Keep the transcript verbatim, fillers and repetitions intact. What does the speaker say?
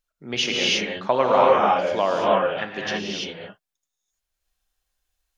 Michigan, Colorado, Florida, and Virginia.